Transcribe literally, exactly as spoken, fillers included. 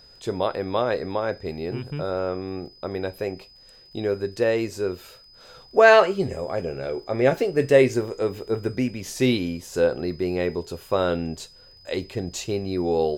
To my, in my, in my opinion, mm-hmm. um, I mean, I think, you know, the days of, well, you know, I don't know. I mean, I think the days of, of, of the B B C certainly being able to fund a continual